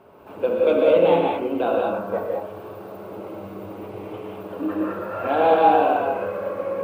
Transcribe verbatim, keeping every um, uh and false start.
đừng có để nang chuyện đời làm việc. À,